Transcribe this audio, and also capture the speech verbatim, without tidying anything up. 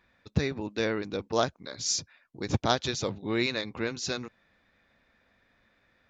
the table there in the blackness, with patches of green and crimson